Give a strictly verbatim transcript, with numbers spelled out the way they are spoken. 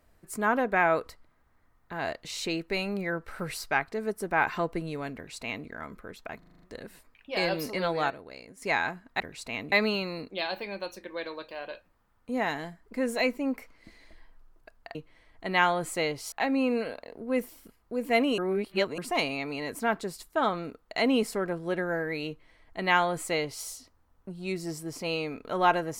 It's not about uh, shaping your perspective. It's about helping you understand your own perspective. Yeah, in, in a lot of ways. Yeah, I understand. I mean... Yeah, I think that that's a good way to look at it. Yeah, because I think analysis, I mean, with with any, you're saying, I mean, it's not just film, any sort of literary analysis uses the same, a lot of the